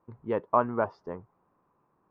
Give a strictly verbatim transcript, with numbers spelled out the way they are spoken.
yet unresting.